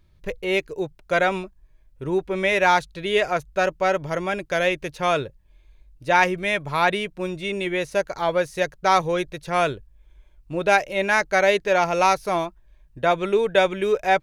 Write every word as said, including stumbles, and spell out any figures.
एक उपक्रम रूपमे राष्ट्रीय स्तर पर भ्रमण करैत छल, जाहिमे भारी पूँजी निवेशक आवश्यकता होइत छल, मुदा एना करैत रहलासँ डब्ल्यूडब्ल्यूएफ